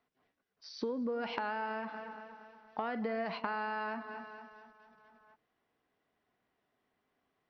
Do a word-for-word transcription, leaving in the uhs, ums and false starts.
subha, qadha.